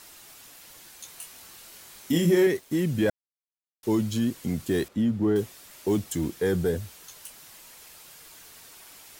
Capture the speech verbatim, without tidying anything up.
Ihe ịbịa ojii nke igwe otu ebe.